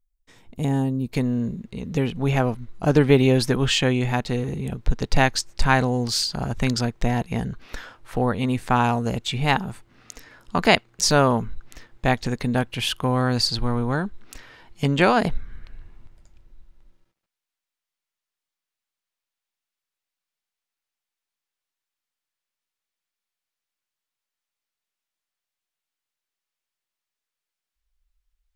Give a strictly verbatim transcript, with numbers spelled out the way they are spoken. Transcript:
And you can, there's we have other videos that will show you how to, you know, put the text, titles, uh, things like that in for any file that you have. Okay, so back to the conductor score. This is where we were. Enjoy!